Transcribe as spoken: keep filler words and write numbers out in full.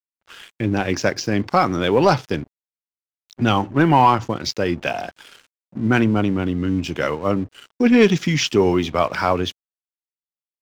in that exact same pattern that they were left in. Now, me and my wife went and stayed there many, many, many moons ago, and we'd heard a few stories about how this